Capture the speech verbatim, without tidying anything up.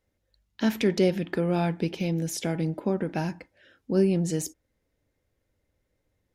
After David Garrard became the starting quarterback, Williams is